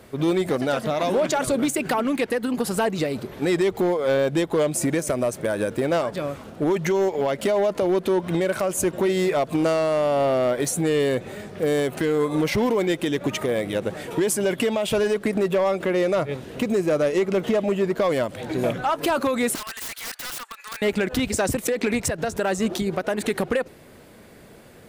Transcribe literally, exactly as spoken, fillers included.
नहीं करना अठारह वो चार सौ बीस एक कानून के तहत उनको सजा दी जाएगी। नहीं देखो देखो हम सीरियस अंदाज पे आ जाते हैं ना। वो जो वाक़या हुआ था वो तो मेरे ख्याल से कोई अपना इसने मशहूर होने के लिए कुछ कहा गया था। वैसे लड़के माशाल्लाह देखो कितने जवान खड़े हैं ना, कितने ज़्यादा। एक लड़की आप मुझे दिखाओ यहाँ पे। आप क्या कहोगे इस हवाले से कि चार सौ बंदों ने एक लड़की के साथ, सिर्फ एक लड़की के साथ दस दराजी की, पता नहीं उसके कपड़े